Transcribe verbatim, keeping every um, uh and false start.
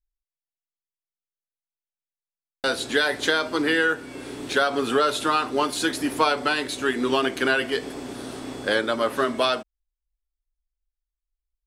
That's Jack Chaplin here, Chaplin's Restaurant, one sixty-five Bank Street, New London, Connecticut, and uh, my friend Bob.